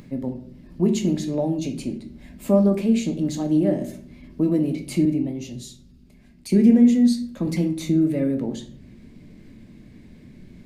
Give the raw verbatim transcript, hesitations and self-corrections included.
which means longitude. For a location inside the Earth, we will need two dimensions. Two dimensions contain two variables.